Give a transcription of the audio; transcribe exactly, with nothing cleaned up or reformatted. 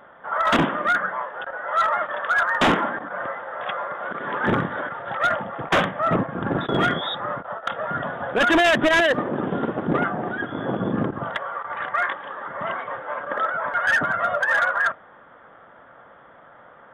Let him in, Dennis!